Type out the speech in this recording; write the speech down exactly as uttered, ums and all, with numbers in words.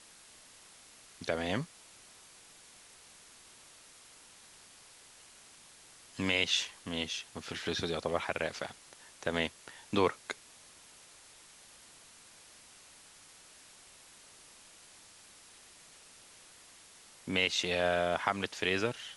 تمام. ماشي ماشي، الفلفل الاسود يعتبر حراق فعلا. تمام. دورك. ماشي يا حملة فريزر.